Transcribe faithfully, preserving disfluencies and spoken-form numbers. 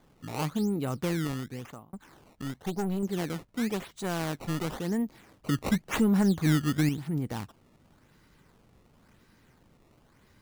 사십팔 명이 돼서 고공행진하던 승객자 공격대는 좀 주춤한 분위기긴 합니다.